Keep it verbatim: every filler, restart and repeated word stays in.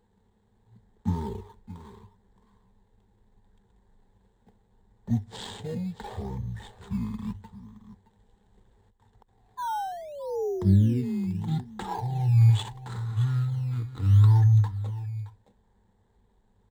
But sometimes, kid, gold becomes king and